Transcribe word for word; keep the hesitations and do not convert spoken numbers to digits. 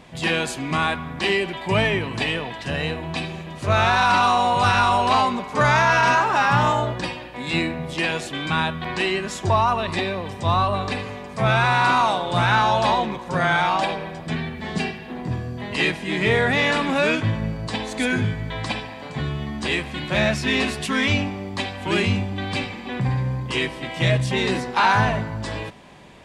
Just might be the quail he'll tell. Foul owl on the prowl. You just might be the swallow he'll follow. Foul owl on the prowl. If you hear him hoot, scoot. If you pass his tree, flee. If you catch his eye,